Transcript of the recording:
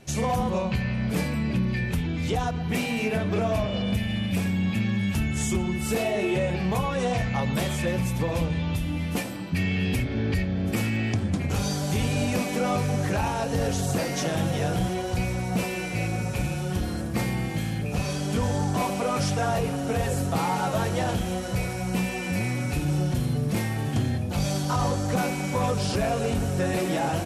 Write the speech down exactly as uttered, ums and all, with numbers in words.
Слово ja biram broj, sunce je moje, a mesec tvoj. Ti jutrom kradeš sećanja, tu oproštaj prespavanja, al kad poželim te ja